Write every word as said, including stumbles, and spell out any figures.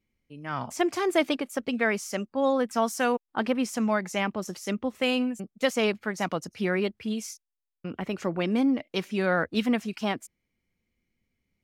No. Sometimes I think it's something very simple. It's also, I'll give you some more examples of simple things. Just say, for example, it's a period piece. I think for women, if you're, even if you can't